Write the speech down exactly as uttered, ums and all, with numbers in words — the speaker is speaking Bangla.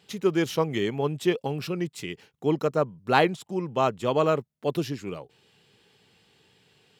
শিক্ষিতদের সঙ্গে মঞ্চে অংশ নিচ্ছে কলকাতা ব্লাইন্ড স্কুল বা জবালার পথশিশুরাও